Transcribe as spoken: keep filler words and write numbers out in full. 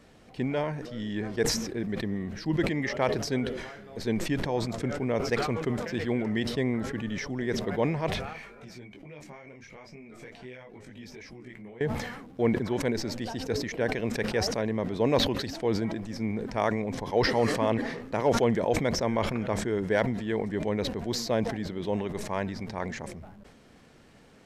Kinder, die jetzt mit dem Schulbeginn gestartet sind. Es sind viertausendfünfhundertsechsundfünfzig Jungen und Mädchen, für die die Schule jetzt begonnen hat. Die sind unerfahren im Straßenverkehr und für die ist der Schulweg neu. Und insofern ist es wichtig, dass die stärkeren Verkehrsteilnehmer besonders rücksichtsvoll sind in diesen Tagen und vorausschauend fahren. Darauf wollen wir aufmerksam machen, dafür werben wir und wir wollen das Bewusstsein für diese besondere Gefahr in diesen Tagen schaffen.